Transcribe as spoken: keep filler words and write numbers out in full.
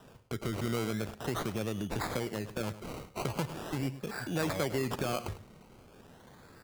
because you know when they're close together they just fight like that. Nice big age that.